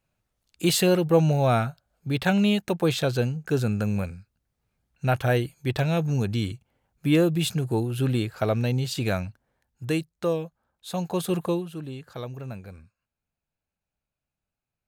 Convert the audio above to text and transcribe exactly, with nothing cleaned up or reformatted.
ईसोर ब्रह्मआ बिथांनि तपस्याजों गोजोनदोंमोन, नाथाय बिथाङा बुङो दि बियो विष्णुखौ जुलि खालामनायनि सिगां दैत्य शंखचूड़खौ जुलि खालामग्रोनांगोन।